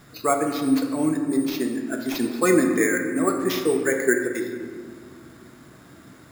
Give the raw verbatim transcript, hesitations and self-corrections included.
Robinson's own mention of his employment there, no official record of his